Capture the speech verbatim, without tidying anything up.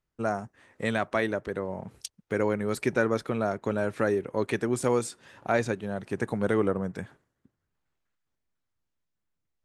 la, en la paila, pero, pero bueno, ¿y vos qué tal vas con la, con la air fryer? ¿O qué te gusta a vos a desayunar? ¿Qué te comes regularmente?